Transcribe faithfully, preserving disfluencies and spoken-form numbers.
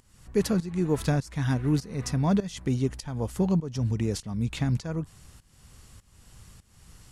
به تازگی گفته است که هر روز اعتمادش به یک توافق با جمهوری اسلامی کمتر و